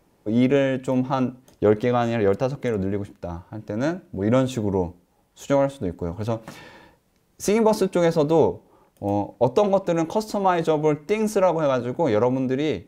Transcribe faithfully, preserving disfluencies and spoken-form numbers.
일을 좀 한 열 개가 아니라 열다섯 개로 늘리고 싶다 할 때는 뭐 이런 식으로 수정할 수도 있고요. 그래서 싱잉버스 쪽에서도 어, 어떤 것들은 커스터마이저블 things라고 해가지고 여러분들이